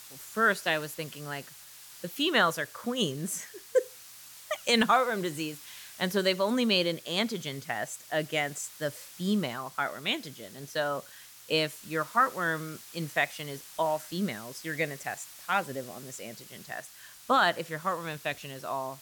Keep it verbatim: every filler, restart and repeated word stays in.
first I was thinking like the females are queens in heartworm disease. And so they've only made an antigen test against the female heartworm antigen. And so if your heartworm infection is all females, you're going to test positive on this antigen test. But if your heartworm infection is all